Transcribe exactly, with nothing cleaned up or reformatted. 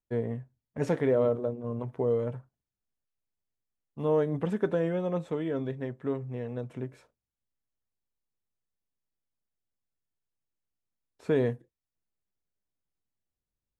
Sí. Esa quería verla, no, no pude ver. No, y me parece que también no lo han subido en Disney Plus ni en Netflix. Sí.